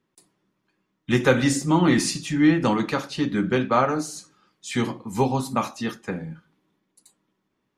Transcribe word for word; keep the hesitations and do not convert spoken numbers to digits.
L'établissement est situé dans le quartier de Belváros sur Vörösmarty tér.